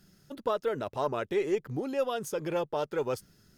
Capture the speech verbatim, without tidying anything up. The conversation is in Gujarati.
નોંધપાત્ર નફા માટે એક મૂલ્યવાન સંગ્રહપાત્ર વસ્તુ